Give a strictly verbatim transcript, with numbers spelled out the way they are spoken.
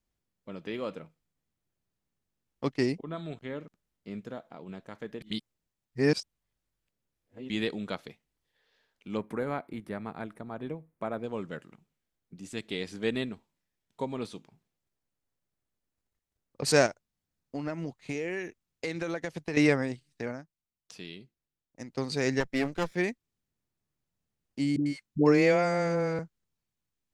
Bueno, te digo otro. Ok. Una mujer entra a una cafetería Es, y pide un café. Lo prueba y llama al camarero para devolverlo. Dice que es veneno. ¿Cómo lo supo? o sea, una mujer entra a la cafetería, me dijiste, ¿verdad? Sí, Entonces ella pide un café y prueba